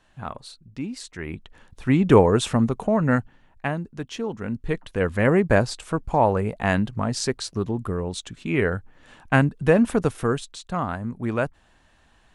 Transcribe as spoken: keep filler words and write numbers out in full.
House D Street, three doors from the corner, and the children picked their very best for Polly and my six little girls to hear, and then for the first time we let